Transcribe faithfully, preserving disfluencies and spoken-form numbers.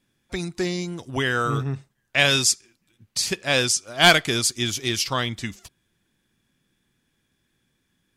thing where mm-hmm. as t- as Atticus is is trying to